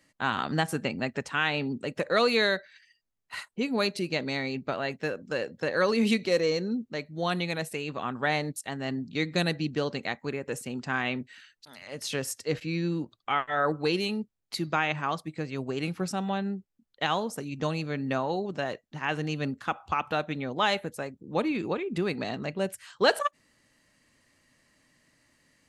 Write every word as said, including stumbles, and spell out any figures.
Um, that's the thing, like the time, like the earlier you can wait till you get married, but like the, the, the earlier you get in, like one, you're going to save on rent, and then you're going to be building equity at the same time. It's just, if you are waiting to buy a house because you're waiting for someone else that you don't even know, that hasn't even cup popped up in your life, it's like, what are you, what are you doing, man? Like, let's, let's